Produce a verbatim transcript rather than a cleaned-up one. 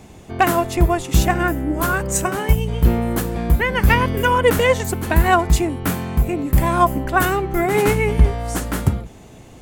About you was your shining white teeth. Then I had naughty visions about you in your Calvin Klein briefs.